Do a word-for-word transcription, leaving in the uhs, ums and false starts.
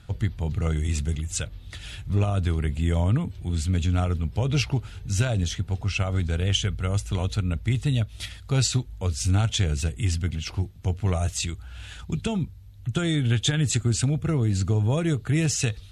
po broju izbeglica. Vlade u regionu uz međunarodnu podršku zajednički pokušavaju da reše preostala otvorena pitanja koja su od značaja za izbegličku populaciju. U tom toj rečenici koju sam upravo izgovorio krije se